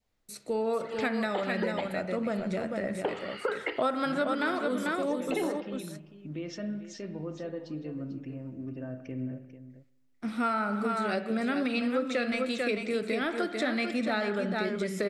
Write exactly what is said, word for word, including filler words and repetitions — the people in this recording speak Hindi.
उसको ठंडा होने देने का तो बन जाता है फिर। और मतलब ना उसको उस बेसन से बहुत ज्यादा चीजें बनती हैं गुजरात के अंदर। हाँ, गुजरात में ना मेन वो चने की खेती होती है ना, तो चने की दाल बनती है जिससे